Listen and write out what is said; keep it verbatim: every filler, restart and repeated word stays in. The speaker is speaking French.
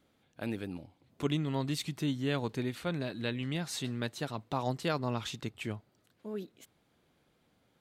un événement. Pauline, on en discutait hier au téléphone, la, la lumière c'est une matière à part entière dans l'architecture. Oui.